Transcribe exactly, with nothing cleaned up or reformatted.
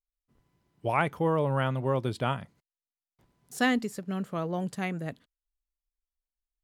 Why coral around the world is dying? Scientists have known for a long time that